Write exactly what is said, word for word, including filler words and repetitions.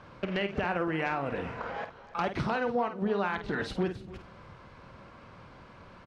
make that a reality. I kind of want real actors with